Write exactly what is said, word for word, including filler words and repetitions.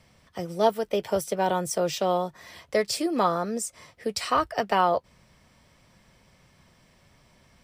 I love what they post about on social. They're two moms who talk about